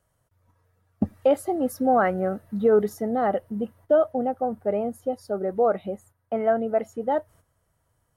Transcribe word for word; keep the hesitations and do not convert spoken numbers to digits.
Ese mismo año Yourcenar dictó una conferencia sobre Borges en la Universidad.